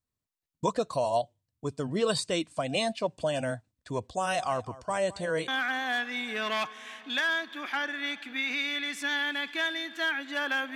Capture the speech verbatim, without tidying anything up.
Book a call with the Real Estate Financial Planner to apply our proprietary